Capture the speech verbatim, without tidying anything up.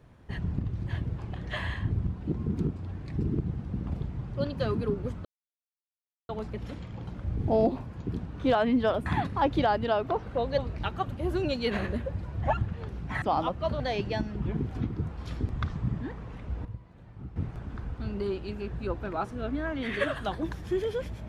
그러니까 여기로 오고 싶다고 했겠지? 어, 길 아닌 줄 알았어. 아, 길 아니라고? 거기 아까도 계속 얘기했는데. 안 아까도 나 얘기하는 줄. 응? 근데 이게 귀 옆에 마스크가 휘날리는데 예쁘다고?